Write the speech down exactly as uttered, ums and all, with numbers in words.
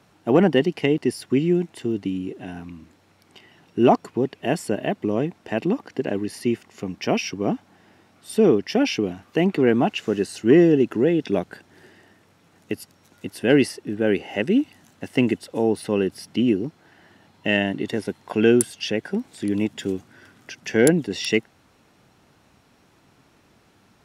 I want to dedicate this video to the um, Lockwood Asa Abloy padlock that I received from Joshua. So Joshua, thank you very much for this really great lock. It's it's very very heavy. I think it's all solid steel, and it has a closed shackle, so you need to to turn the shackle